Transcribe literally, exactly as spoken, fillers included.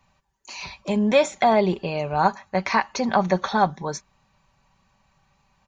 In this early era, the captain of the club was